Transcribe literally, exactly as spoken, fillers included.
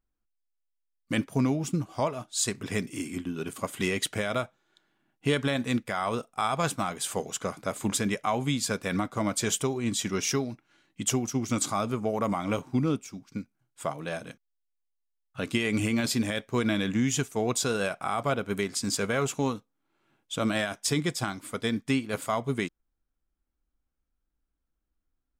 Men prognosen holder simpelthen ikke, lyder det fra flere eksperter. Heriblandt en garvet arbejdsmarkedsforsker, der fuldstændig afviser, at Danmark kommer til at stå i en situation i to tusind og tredive, hvor der mangler hundrede tusind faglærte. Regeringen hænger sin hat på en analyse foretaget af Arbejderbevægelsens Erhvervsråd, som er tænketank for den del af fagbevægelsen,